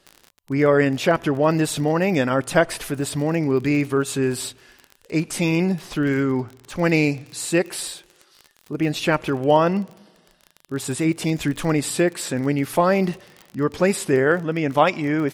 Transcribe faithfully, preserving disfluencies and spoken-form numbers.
We are in chapter one this morning, and our text for this morning will be verses eighteen through twenty-six. Philippians chapter one, verses eighteen through twenty-six. And when you find your place there, let me invite you, if